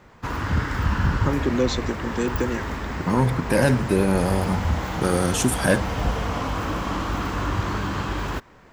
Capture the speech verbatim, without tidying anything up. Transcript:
الحمد لله يا صديقي، انت ايه الدنيا؟ اهو كنت قاعد آه، بشوف حياة